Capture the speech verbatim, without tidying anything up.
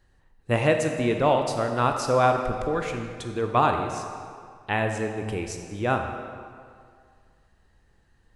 The heads of the adults are not so out of proportion to their bodies as in the case of the young.